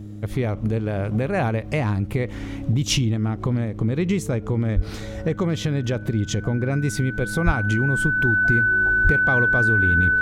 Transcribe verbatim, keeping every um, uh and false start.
Del, del Reale e anche di cinema come, come regista e come, e come sceneggiatrice, con grandissimi personaggi, uno su tutti Pierpaolo Pasolini.